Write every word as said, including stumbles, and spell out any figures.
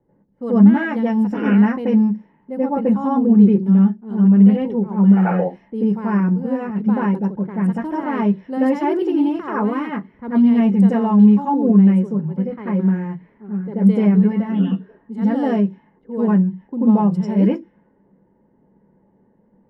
ส่วนมากยังสถานะเป็นเรียกว่าเป็นข้อมูลดิบเนาะมันไม่ได้ถูกเอามาตีความเพื่ออธิบายปรากฏการณ์สักเท่าไหร่เลยใช้วิธีนี้ค่ะว่าทำยังไงถึงจะลองมีข้อมูลในส่วนของประเทศไทยมาแจมๆด้วยได้เนาะฉะนั้นเลยชวนคุณบอมชัยฤทธิ์